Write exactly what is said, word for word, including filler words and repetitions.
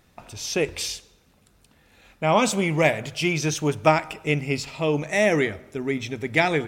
chapter six. Now, as we read, Jesus was back in his home area, the region of the Galilee.